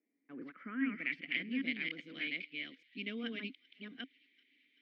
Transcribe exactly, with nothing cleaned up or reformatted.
I was crying, but at the end of it, I was like, you know what? Like,